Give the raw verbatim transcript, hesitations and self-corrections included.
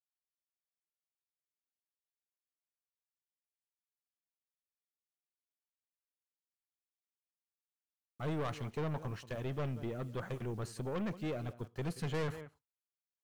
ايوه عشان كده ما كانوش تقريبا بيأدوا حلو. بس بقول لك ايه، انا كنت لسه شايف